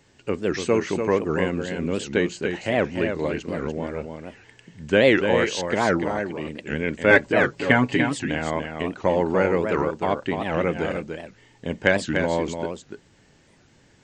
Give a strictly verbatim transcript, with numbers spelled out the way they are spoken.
of their social, social programs, programs in those states, states that have legalized marijuana, marijuana they, they are skyrocketing. skyrocketing. And in fact, there are counties now in Colorado that are opting out of that and passing laws that